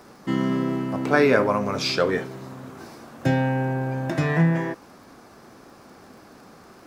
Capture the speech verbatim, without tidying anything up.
I'll play you what I'm going to show you.